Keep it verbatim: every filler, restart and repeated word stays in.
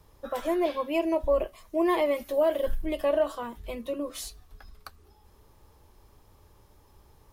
Ocupación del gobierno por una eventual República Roja en Toulouse.